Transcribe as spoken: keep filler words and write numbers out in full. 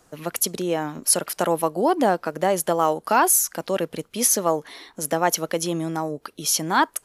в октябре сорок второго года, когда издала указ, который предписывал сдавать в Академию наук и Сенат